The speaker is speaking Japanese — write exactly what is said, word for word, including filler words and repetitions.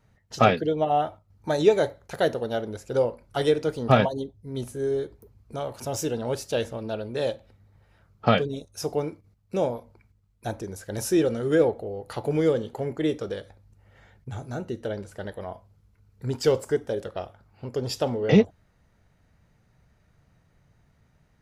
ちょっとはい。車、まあ、家が高いところにあるんですけど、上げるときにたはい。まに水のその水路に落ちちゃいそうになるんで、本はい。当にそこの、なんていうんですかね、水路の上をこう囲むようにコンクリートで、な、なんて言ったらいいんですかね、この道を作ったりとか、本当に下も上え、も。